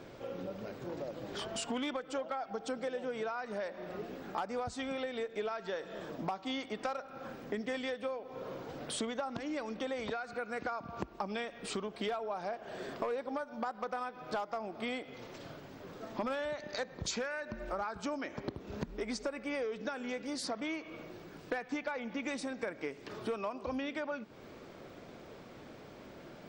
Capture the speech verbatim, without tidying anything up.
स्कूली बच्चों का बच्चों के लिए जो इलाज है, आदिवासियों के लिए इलाज है, बाकी इतर इनके लिए जो सुविधा नहीं है उनके लिए इलाज करने का हमने शुरू किया हुआ है। और एक मैं बात बताना चाहता हूं कि हमने एक छह राज्यों में एक इस तरह की योजना ली है कि सभी पैथी का इंटीग्रेशन करके जो नॉन कम्युनिकेबल